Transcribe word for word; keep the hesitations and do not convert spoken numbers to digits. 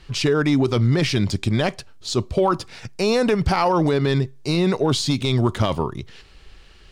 charity with a mission to connect, support, and empower women in or seeking recovery.